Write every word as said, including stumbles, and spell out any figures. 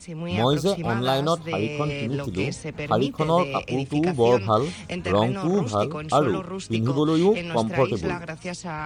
মই যে অনলাইনত শাৰীখন কিনিছিলোঁ, শাৰীখনৰ কাপোৰটোও বৰ ভাল, ৰংটোও ভাল আৰু পিন্ধিবলৈও কমফৰ্টেবল।